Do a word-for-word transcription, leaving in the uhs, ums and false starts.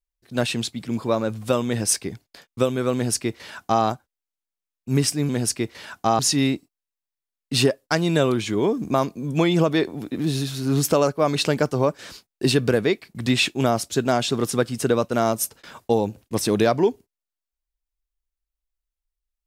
k našim speakerům chováme velmi hezky. Velmi, velmi hezky a myslím hezky a si, že ani nelžu, mám, v mojí hlavě zůstala taková myšlenka toho, že Brevik, když u nás přednášel v roce dva tisíce devatenáct o, vlastně o Diablu,